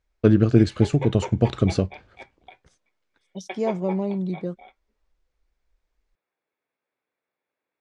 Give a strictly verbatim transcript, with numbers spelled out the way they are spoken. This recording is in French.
La liberté d'expression quand on se comporte comme ça. Est-ce qu'il y a vraiment une liberté